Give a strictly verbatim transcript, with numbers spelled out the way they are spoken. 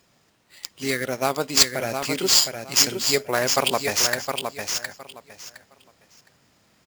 Li agradava disparar tirs i sentia plaer per la pesca.